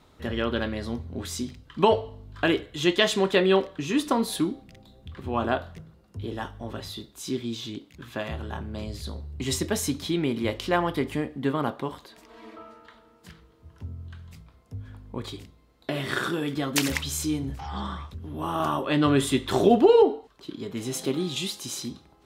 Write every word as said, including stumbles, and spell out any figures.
L'intérieur de la maison aussi. Bon, allez, je cache mon camion juste en dessous. Voilà. Et là, on va se diriger vers la maison. Je sais pas c'est qui, mais il y a clairement quelqu'un devant la porte. Ok. Eh, regardez la piscine. Waouh. Eh non, mais c'est trop beau. Okay, il y a des escaliers juste ici.